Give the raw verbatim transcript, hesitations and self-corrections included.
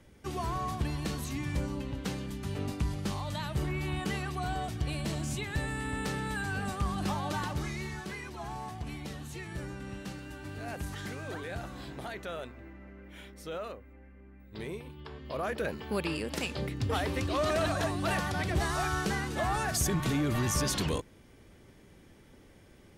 My turn. So, me or I turn? What do you think? I think. Oh, oh, oh, oh, oh, oh. Simply irresistible.